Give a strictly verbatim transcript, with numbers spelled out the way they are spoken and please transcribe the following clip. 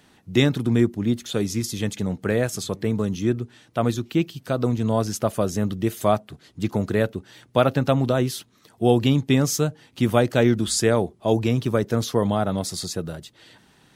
Dentro do meio político só existe gente que não presta, só tem bandido. Tá, mas o que, que cada um de nós está fazendo de fato, de concreto, para tentar mudar isso? Ou alguém pensa que vai cair do céu alguém que vai transformar a nossa sociedade?